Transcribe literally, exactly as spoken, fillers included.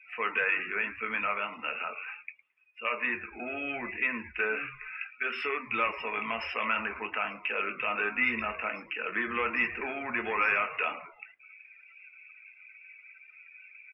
för dig och inför mina vänner, Herre. Så att ditt ord inte besuddlas av en massa människotankar, utan det är dina tankar. Vi vill ha ditt ord i våra hjärtan.